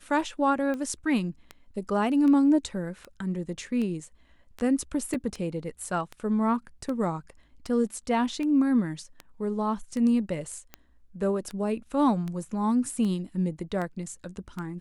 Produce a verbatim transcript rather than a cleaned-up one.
fresh water of a spring that, gliding among the turf under the trees, thence precipitated itself from rock to rock till its dashing murmurs were lost in the abyss, though its white foam was long seen amid the darkness of the pine